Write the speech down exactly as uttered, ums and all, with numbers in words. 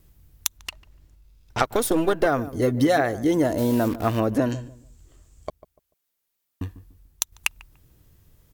Akosombodam ya bia yenya enam ahoden.